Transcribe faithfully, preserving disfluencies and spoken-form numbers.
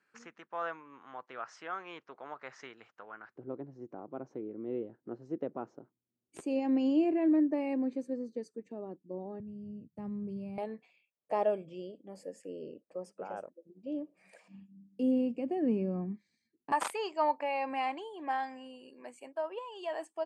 Así tipo de motivación y tú como que sí, listo, bueno, esto es lo que necesitaba para seguir mi día. No sé si te pasa. Sí, a mí realmente muchas veces yo escucho a Bad Bunny, también Karol G, no sé si tú escuchas Claro. Karol G. ¿Y qué te digo? Así como que me animan y me siento bien y ya después